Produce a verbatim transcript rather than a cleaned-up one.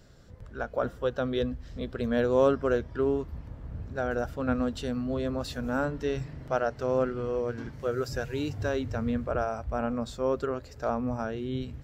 la cual fue también mi primer gol por el club. La verdad fue una noche muy emocionante para todo el, el pueblo cerrista y también para, para nosotros que estábamos ahí.